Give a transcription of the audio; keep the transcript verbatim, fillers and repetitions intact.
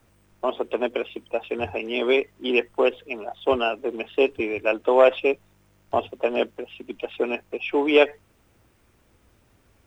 vamos a tener precipitaciones de nieve y después en la zona de meseta y del Alto Valle vamos a tener precipitaciones de lluvia